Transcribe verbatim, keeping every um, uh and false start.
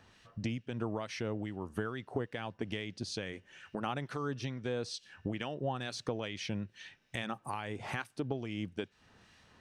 deep into Russia. We were very quick out the gate to say, we're not encouraging this. We don't want escalation. And I have to believe that